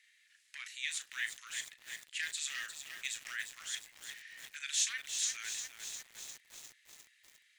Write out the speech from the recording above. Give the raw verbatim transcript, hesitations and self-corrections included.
But he is a brave person. Chances are, he's a brave person. And the disciples said,